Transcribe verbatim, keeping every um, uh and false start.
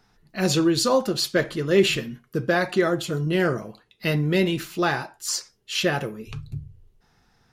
As a result of speculation, the backyards are narrow and many flats shadowy.